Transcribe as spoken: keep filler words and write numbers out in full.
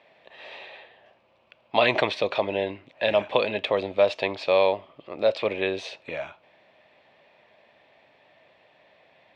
my income's still coming in, and yeah. I'm putting it towards investing, so that's what it is. Yeah.